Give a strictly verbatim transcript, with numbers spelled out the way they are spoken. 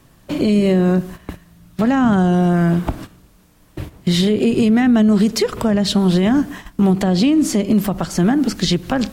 Et euh, voilà. Euh, j'ai, et même ma nourriture, quoi, elle a changé. Hein. Mon tagine, c'est une fois par semaine parce que j'ai pas le